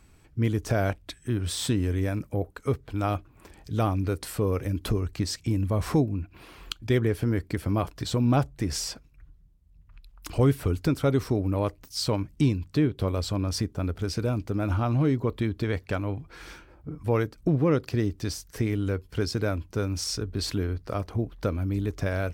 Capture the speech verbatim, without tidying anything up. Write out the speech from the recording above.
militärt ur Syrien och öppna landet för en turkisk invasion. Det blev för mycket för Mattis. Och Mattis har ju följt en tradition av att som inte uttalar sådana sittande presidenter, men han har ju gått ut i veckan och varit oerhört kritisk till presidentens beslut att hota med militär